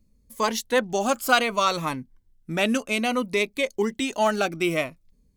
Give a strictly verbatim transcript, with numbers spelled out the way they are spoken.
ਫਰਸ਼ 'ਤੇ ਬਹੁਤ ਸਾਰੇ ਵਾਲ ਹਨ। ਮੈਨੂੰ ਇਹਨਾਂ ਨੂੰ ਦੇਖ ਕੇ ਉਲਟੀ ਆਉਣ ਲੱਗਦੀ ਹੈ।